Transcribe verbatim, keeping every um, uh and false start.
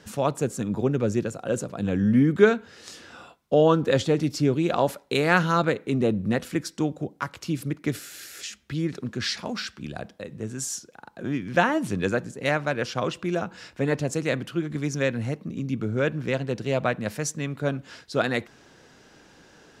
fortsetzen. Im Grunde basiert das alles auf einer Lüge. Und er stellt die Theorie auf, er habe in der Netflix-Doku aktiv mitgespielt und geschauspielert. Das ist Wahnsinn. Er sagt, er war der Schauspieler. Wenn er tatsächlich ein Betrüger gewesen wäre, dann hätten ihn die Behörden während der Dreharbeiten ja festnehmen können. So eine